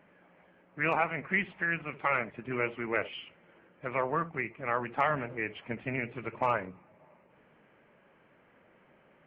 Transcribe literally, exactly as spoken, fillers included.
We will have increased periods of time to do as we wish, as our work week and our retirement age continue to decline.